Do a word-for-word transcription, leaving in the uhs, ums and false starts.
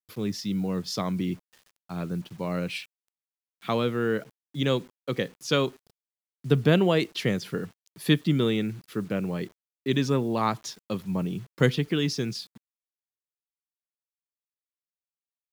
definitely see more of Sambi uh, than Tavares. However, you know, okay, so the Ben White transfer, fifty million dollars for Ben White. It is a lot of money, particularly since